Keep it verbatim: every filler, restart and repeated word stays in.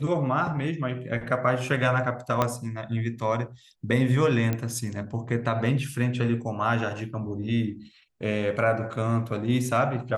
do mar mesmo, aí é capaz de chegar na capital, assim, né, em Vitória, bem violenta, assim, né? Porque tá bem de frente ali com o mar, Jardim Camburi, é, Praia do Canto ali, sabe? Já